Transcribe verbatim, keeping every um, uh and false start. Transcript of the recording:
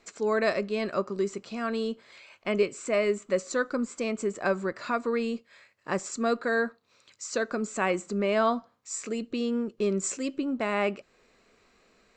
Florida again, Okaloosa County, and it says the circumstances of recovery: a smoker, circumcised male, sleeping in sleeping bag